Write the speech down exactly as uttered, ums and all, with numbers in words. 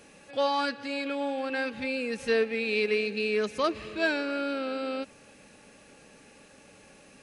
قاتلون في سبيله صفا